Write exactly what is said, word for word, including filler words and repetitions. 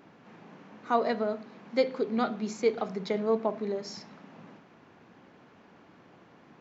However, that could not be said of the general populace.